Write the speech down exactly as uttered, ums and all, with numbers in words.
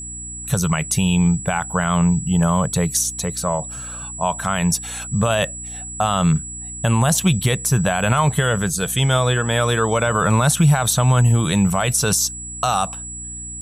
because of my team background, you know, it takes takes all all kinds. But um, unless we get to that, and I don't care if it's a female leader, male leader, whatever, unless we have someone who invites us up